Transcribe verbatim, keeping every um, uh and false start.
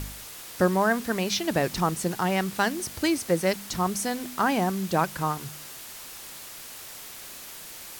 For more information about Thompson I M funds, please visit thompson I M dot com.